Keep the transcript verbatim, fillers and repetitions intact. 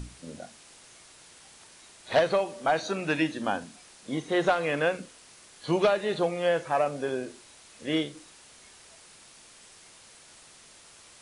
있습니다. 계속 말씀드리지만 이 세상에는 두 가지 종류의 사람들이